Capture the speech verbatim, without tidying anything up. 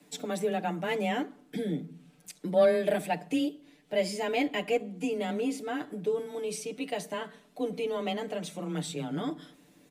com es diu la campanya, vol reflectir precisament aquest dinamisme d'un municipi que està contínuament en transformació, no?